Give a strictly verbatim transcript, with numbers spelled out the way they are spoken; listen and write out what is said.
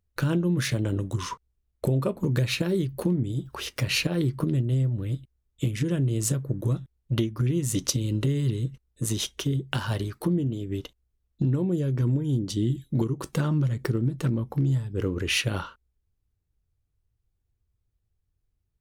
kandi omushana nigujwa. Kwonka kuruga shaaha ikumi kuhika shaaha ikumi n'emwe enjura neeza kugwa diguri zikyendeere zihike ahari ikumi n'ibiri. N'omuyaga mwingi gurikutambura kilomita makumi abiri buri shaaha.